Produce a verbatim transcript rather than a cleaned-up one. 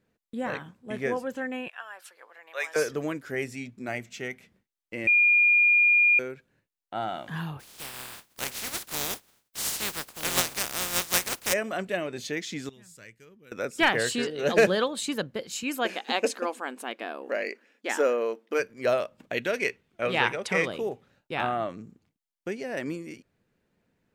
Yeah, like, like because, what was her name? Oh, I forget what her name like was. Like the, the one crazy knife chick in um Oh, like she was cool. Super cool. Like, I was like, okay, I'm, I'm down with the chick. She's a little psycho, but that's yeah, the character. she's a little. She's a bit. She's like an ex-girlfriend psycho, right? Yeah. So, but yeah, I dug it. I was yeah, like, okay, totally. cool. Yeah. Um, but yeah, I mean,